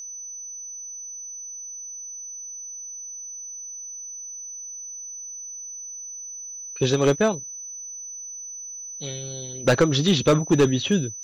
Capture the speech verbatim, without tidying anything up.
Que j'aimerais perdre? Hum, bah comme j'ai dit, j'ai pas beaucoup d'habitude.